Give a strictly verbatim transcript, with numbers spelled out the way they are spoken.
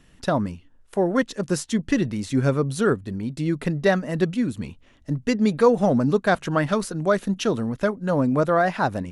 Tell me, for which of the stupidities you have observed in me do you condemn and abuse me, and bid me go home and look after my house and wife and children without knowing whether I have any?